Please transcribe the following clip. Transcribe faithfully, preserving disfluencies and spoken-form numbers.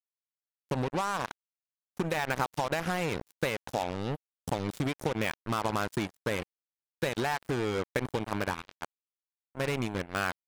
สมมุติว่าคุณแดนนะครับเขาได้ให้สเตจของของชีวิตคนเนี่ยมาประมาณสี่สเตจสเตจแรกคือเป็นคนธรรมดาครับไม่ได้มีเงินมาก